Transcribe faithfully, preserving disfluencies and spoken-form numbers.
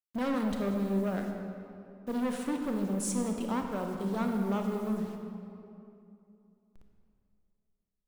No one told me you were, but you have frequently been seen at the opera with a young and lovely woman.